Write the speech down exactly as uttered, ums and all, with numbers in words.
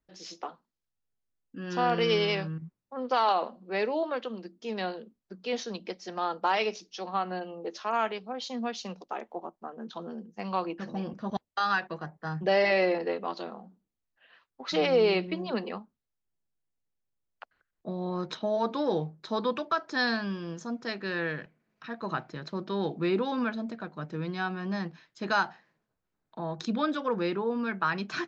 짓이다. 차라리 음, 혼자 외로움을 좀 느끼면, 느낄 수는 있겠지만, 나에게 집중하는 게 차라리 훨씬 훨씬 더 나을 것 같다는 저는 생각이 더, 건, 드네요. 더 건강할 것 같다. 네, 네, 맞아요. 혹시 음, 삐님은요? 어, 저도, 저도 똑같은 선택을 할 것 같아요. 저도 외로움을 선택할 것 같아요. 왜냐하면은 제가, 어, 기본적으로 외로움을 많이